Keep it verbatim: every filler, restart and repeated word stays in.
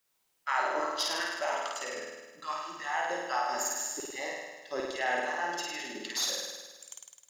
الان چند وقته گاهی درد قفس سینه تا گردنم تیر می‌کشه.